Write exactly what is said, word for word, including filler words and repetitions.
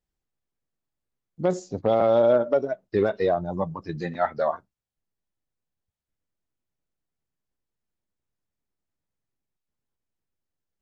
بس فبدات بقى يعني اظبط الدنيا واحده واحده.